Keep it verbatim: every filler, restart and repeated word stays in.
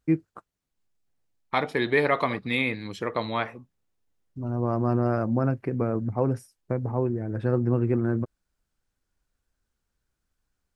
حرف الب رقم اتنين مش رقم واحد. ما انا بقى ما انا ما انا ك- ب- بحاول أس- فاهم، بحاول يعني اشغل دماغي كده، لأن